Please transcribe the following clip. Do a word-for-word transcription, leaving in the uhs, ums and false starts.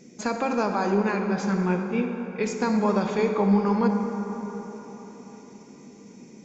Passar per davall un arc de Sant Martí és tan bo de fer com un home